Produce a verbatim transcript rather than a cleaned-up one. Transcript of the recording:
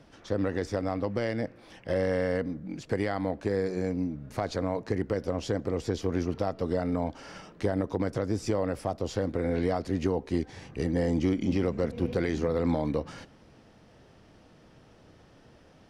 Sembra che stia andando bene, eh, speriamo che, eh, facciano, che ripetano sempre lo stesso risultato che hanno, che hanno come tradizione fatto sempre negli altri giochi in, in, in giro per tutte le isole del mondo.